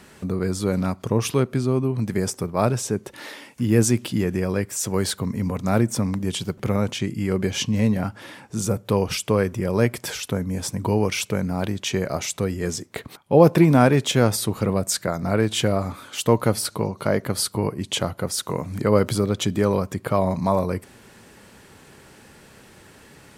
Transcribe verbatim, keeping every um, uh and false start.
dovezuje na prošlu epizodu dvjesto dvadeset. Jezik je dijalekt s vojskom i mornaricom, gdje ćete pronaći i objašnjenja za to što je dijalekt, što je mjesni govor, što je narječje, a što je jezik. Ova tri narječja su hrvatska narječja, štokavsko, kajkavsko i čakavsko. I ova epizoda će djelovati kao mala lekcija.